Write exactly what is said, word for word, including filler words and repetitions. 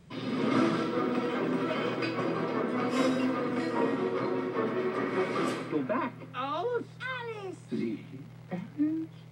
Go back. Alice. Alice. The